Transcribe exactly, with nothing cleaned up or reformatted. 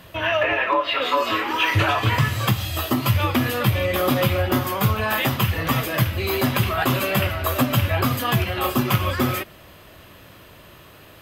El negocio socio Chicago. Pero me iba a enamorar de la perdida, ya no sabía los